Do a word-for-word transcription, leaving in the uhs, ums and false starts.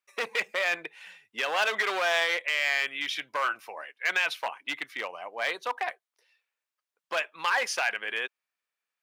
and you let him get away, and you should burn for it. And that's fine. You can feel that way. It's okay. But my side of it is,